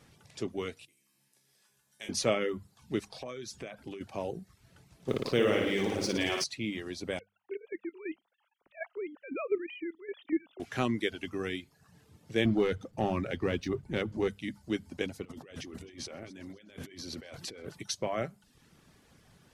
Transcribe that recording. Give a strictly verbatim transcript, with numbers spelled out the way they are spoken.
to work in. And so we've closed that loophole. What Claire O'Neill has announced here is about effectively tackling another issue where students will come, get a degree, then work on a graduate, uh, work with the benefit of a graduate visa, and then when that visa is about to expire,